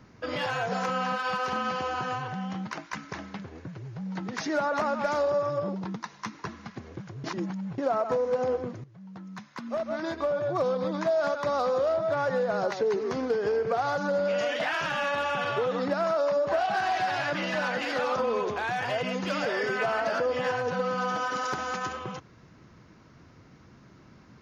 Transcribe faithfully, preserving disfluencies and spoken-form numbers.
ìṣirà lọ́gá o ìṣirà bóyá obìnrin kò kú onílé ọkọ ó káyé àṣẹ nílé baálé òyìnbó bóyá mi àyè o ẹni tí èèyàn ló mọ.